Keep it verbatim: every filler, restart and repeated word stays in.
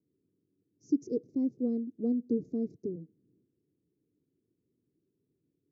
six eight five one, one two five two.